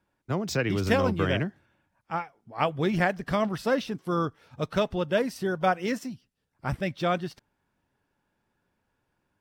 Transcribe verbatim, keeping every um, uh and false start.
No one said he He's was a no-brainer. I, I, we had the conversation for a couple of days here about is he? I think John just